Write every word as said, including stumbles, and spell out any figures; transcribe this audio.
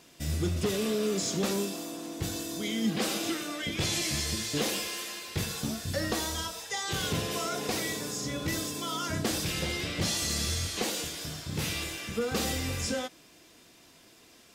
But there's one we have to reach. A lot of time for things to be smart, but it's a